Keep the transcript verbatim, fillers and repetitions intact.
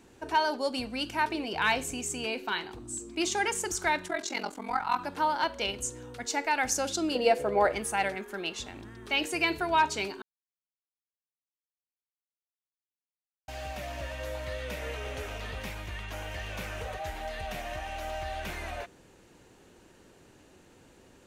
Acapella will be recapping the I C C A finals. Be sure to subscribe to our channel for more acapella updates or check out our social media for more insider information. Thanks again for watching.